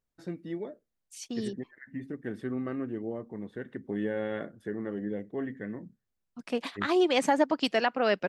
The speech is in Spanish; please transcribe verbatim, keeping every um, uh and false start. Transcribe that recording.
antigua que se Sí, tiene registro que el ser humano llegó a conocer que podía ser una bebida alcohólica, ¿no? ok. Eh, Ay, esa hace poquito la probé,